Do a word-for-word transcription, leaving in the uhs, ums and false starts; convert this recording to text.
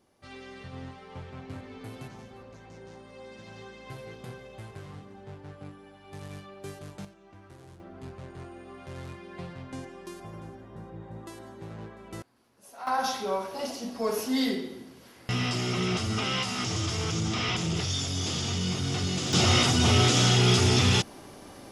Arschloch, nicht die Pussy.